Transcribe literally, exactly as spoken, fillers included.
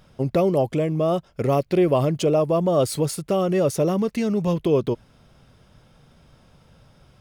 Downtown ઓકલેન્ડમાં રાત્રે વાહન ચલાવવામાં અસ્વસ્થતા અને અસલામતી અનુભવતો હતો.